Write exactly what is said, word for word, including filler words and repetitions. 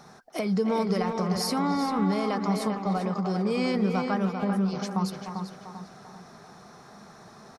Elles demandent de l'attention, mais l'attention qu'on va leur donner ne va pas leur convenir, je pense.